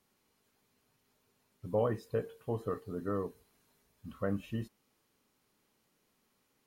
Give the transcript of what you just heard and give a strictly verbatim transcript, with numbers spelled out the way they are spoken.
The boy stepped closer to the girl, and when she